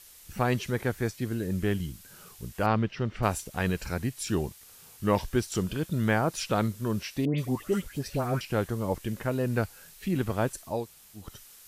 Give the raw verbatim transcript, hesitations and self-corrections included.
Feinschmecker-Festival in Berlin und damit schon fast eine Tradition. Noch bis zum dritten März standen und stehen gut fünfzig Veranstaltungen auf dem Kalender, viele bereits ausgebucht.